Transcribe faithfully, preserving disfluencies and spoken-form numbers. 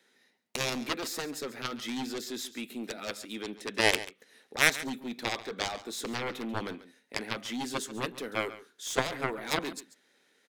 and get a sense of how Jesus is speaking to us even today. Last week we talked about the Samaritan woman and how Jesus went to her, sought her out,